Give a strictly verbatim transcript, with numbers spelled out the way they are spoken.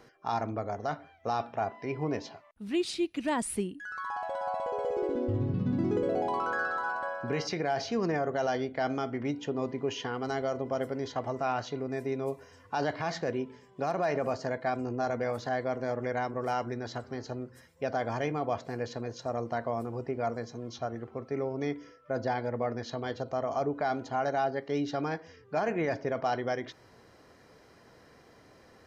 आरम्भ गर्दा लाभ प्राप्ति हुनेछ। वृश्चिक राशि वृश्चिक राशि हुनेहरूका लागि काममा विविध चुनौतीको सामना गर्नु परे पनि सफलता हासिल हुने दिन हो। आज खास गरी घर बाहिर बसेर कामधन्दा र व्यवसाय गर्नेहरूले राम्रो लाभ लिन सक्नेछन्। यता घरैमा बस्नेले समेत सरलताको अनुभूति गर्नेछन्। शरीर फुर्तिलो हुने र जाँगर बढ्ने समय छ, तर अरू काम छाडेर आज केही समय घर गृहस्थी र पारिवारिक